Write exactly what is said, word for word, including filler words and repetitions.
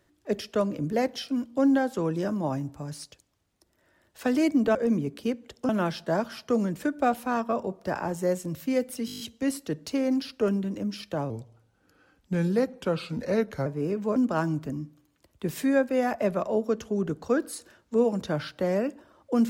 Et stong im Blättchen und der Solier Morgenpost. Verleden da umgekippt, Donnerstag stungen Füpperfahrer ob der A sechsundvierzig bis de zehn Stunden im Stau. Nen elektrischen L K W wurden brangten. De Fürwehr ewer auch et Rude Krütz wurden terstell und